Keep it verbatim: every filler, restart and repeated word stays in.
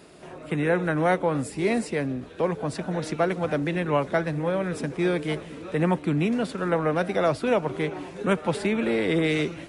generar una nueva conciencia en todos los consejos municipales como también en los alcaldes nuevos, en el sentido de que tenemos que unirnos sobre la problemática de la basura, porque no es posible eh,